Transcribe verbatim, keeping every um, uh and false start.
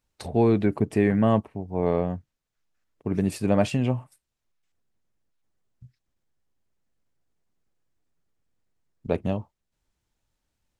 trop de côté humain pour, euh, pour le bénéfice de la machine, genre? Black Mirror.